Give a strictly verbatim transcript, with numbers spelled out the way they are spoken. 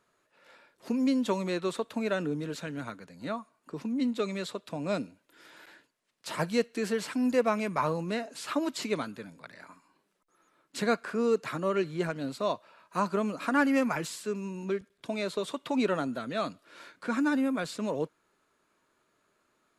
훈민정음에도 소통이라는 의미를 설명하거든요. 그 훈민정음의 소통은 자기의 뜻을 상대방의 마음에 사무치게 만드는 거래요. 제가 그 단어를 이해하면서 아, 그럼 하나님의 말씀을 통해서 소통이 일어난다면 그 하나님의 말씀을